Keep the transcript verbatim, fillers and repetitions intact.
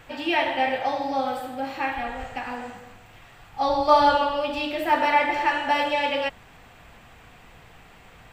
Pujian dari Allah Subhanahu wa Ta'ala. Allah menguji kesabaran hambanya dengan